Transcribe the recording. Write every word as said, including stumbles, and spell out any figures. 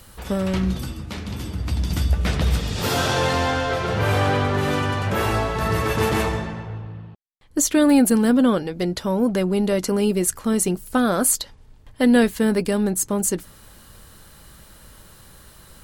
Um... Australians in Lebanon have been told their window to leave is closing fast, and no further government-sponsored